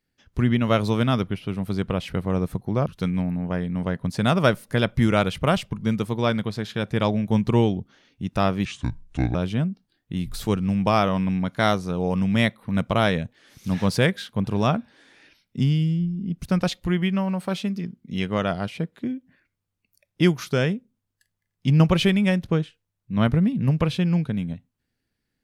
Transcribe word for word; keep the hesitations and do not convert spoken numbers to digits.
Proibir não vai resolver nada, porque as pessoas vão fazer praxes para fora da faculdade, portanto não, não, vai, não vai acontecer nada, vai, se calhar, piorar as praxes, porque dentro da faculdade ainda consegues, se calhar, ter algum controlo e está à vista toda a gente, e que se for num bar ou numa casa ou no meco, na praia, não consegues controlar, e, e portanto acho que proibir não, não faz sentido. E agora acho é que eu gostei e não praxei ninguém depois, não é para mim, não praxei nunca ninguém.